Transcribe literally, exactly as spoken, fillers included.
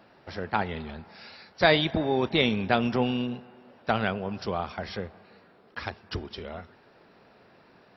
是大演员，在一部电影当中，当然我们主要还是看主角。